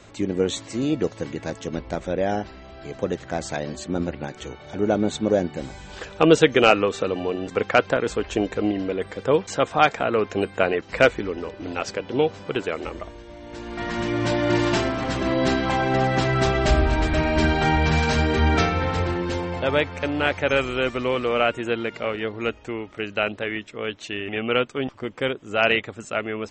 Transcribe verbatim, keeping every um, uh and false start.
ዩኒቨርሲቲ ዶክተር ጌታቸው መታፈሪያ የፖለቲካ ሳይንስ መምህር ናቸው። አሉላ መስመሩ ያንተ ነው። አመሰግናለሁ ሰለሞን። በርካታ ርዕሶችን ከሚመለከተው ሰፋ ካለው ትንታኔ ከፊሉን ነው የምናስቀድመው። ወደዚያው እናምራ። ጠበቅና ከረር ብሎ ለወራት የዘለቀው የሁለቱ ፕሬዝዳንታዊ እጩዎች የምረጡኝ ፉክክር ዛሬ ከፍጻሜው